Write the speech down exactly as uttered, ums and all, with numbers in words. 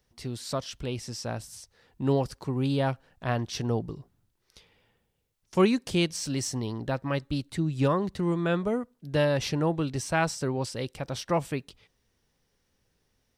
to such places as North Korea and Chernobyl. For you kids listening that might be too young to remember, the Chernobyl disaster was a catastrophic